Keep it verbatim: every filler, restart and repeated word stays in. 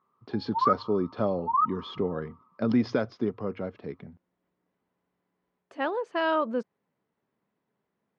to successfully tell your story. At least that's the approach I've taken. Tell us how the